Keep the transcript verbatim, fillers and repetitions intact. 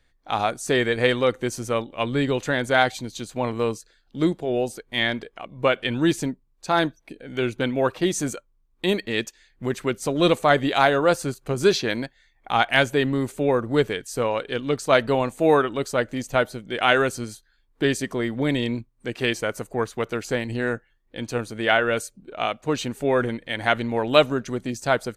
uh, say that, hey, look, this is a, a legal transaction. It's just one of those loopholes. And but in recent time, there's been more cases in it, which would solidify the IRS's position uh, as they move forward with it. So it looks like going forward, it looks like these types of, the I R S is basically winning the case. That's, of course, what they're saying here in terms of the I R S uh, pushing forward and, and having more leverage with these types of